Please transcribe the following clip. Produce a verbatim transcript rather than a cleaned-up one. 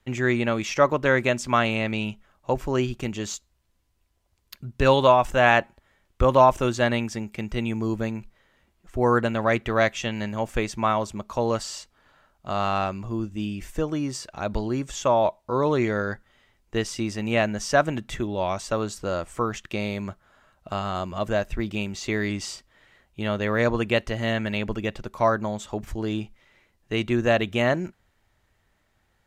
injury. You know, he struggled there against Miami. Hopefully he can just build off that, build off those innings and continue moving forward in the right direction. And he'll face Miles McCullough, um, who the Phillies, I believe, saw earlier this season. Yeah, in the seven to two loss. That was the first game um, of that three-game series. You know, they were able to get to him and able to get to the Cardinals. Hopefully they do that again.